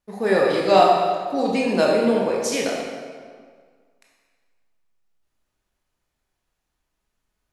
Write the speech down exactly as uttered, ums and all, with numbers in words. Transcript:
会有一个固定的运动轨迹的。